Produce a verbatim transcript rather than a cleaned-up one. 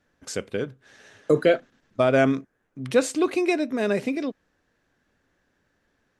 accepted. Okay. But um, just looking at it, man, I think it'll